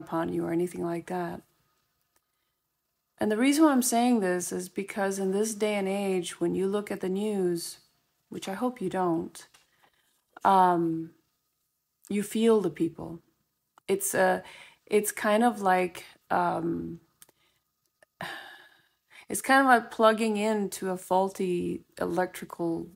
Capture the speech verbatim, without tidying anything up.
upon you or anything like that. And the reason why I'm saying this is because in this day and age, when you look at the news, which I hope you don't, um, you feel the people. It's a, it's kind of like, um, it's kind of like plugging into a faulty electrical